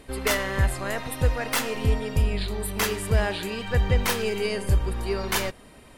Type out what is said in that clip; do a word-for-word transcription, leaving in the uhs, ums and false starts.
Тебя в своей пустой квартире не вижу смысла жить в этом мире. Запустил нет